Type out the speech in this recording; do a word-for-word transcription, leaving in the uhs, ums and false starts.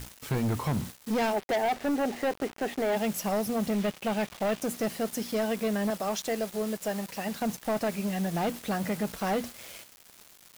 für ihn gekommen? Ja, auf der R fünfundvierzig zwischen Ehringshausen und dem Wettlarer Kreuz ist der vierzigjährige in einer Baustelle wohl mit seinem Kleintransporter gegen eine Leitplanke geprallt.